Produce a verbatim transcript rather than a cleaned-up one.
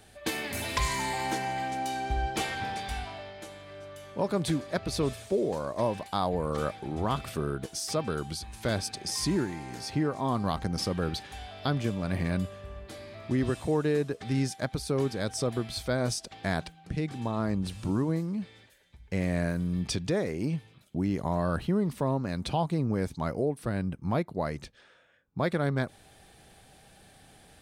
Welcome to episode four of our Rockford Suburbs Fest series here on Rockin' the Suburbs. I'm Jim Lenahan. We recorded these episodes at Suburbs Fest at Pig Minds Brewing, and today we are hearing from and talking with my old friend Mike White. Mike and I met